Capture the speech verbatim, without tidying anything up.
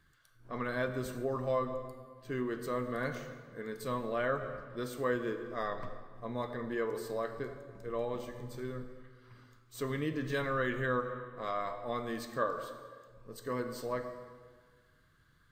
I'm going to add this Warthog to its own mesh and its own layer. This way that um, I'm not going to be able to select it at all, as you can see there. So we need to generate here uh, on these curves. Let's go ahead and select